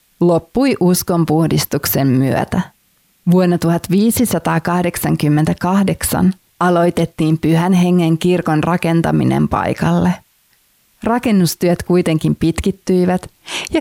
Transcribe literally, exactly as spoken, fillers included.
loppui uskonpuhdistuksen myötä. Vuonna tuhatviisisataakahdeksankymmentäkahdeksan aloitettiin Pyhän Hengen kirkon rakentaminen paikalle. Rakennustyöt kuitenkin pitkittyivät ja